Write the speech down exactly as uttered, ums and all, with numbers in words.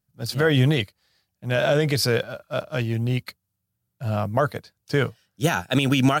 It's yeah. very unique. And I think it's a, a, a unique uh, market too. Yeah. I mean, we market